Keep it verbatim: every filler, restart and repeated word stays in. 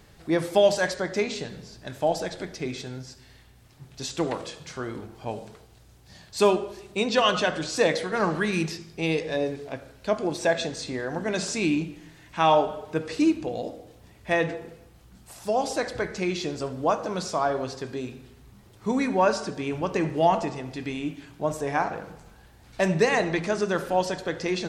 We have false expectations, and false expectations distort true hope. So in John chapter six, we're going to read a, a couple of sections here, and we're going to see how the people had false expectations of what the Messiah was to be, who he was to be, and what they wanted him to be once they had him. And then, because of their false expectations,